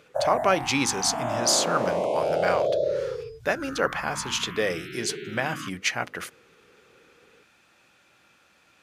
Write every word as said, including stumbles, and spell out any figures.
taught by Jesus in his Sermon on the Mount. That means our passage today is Matthew chapter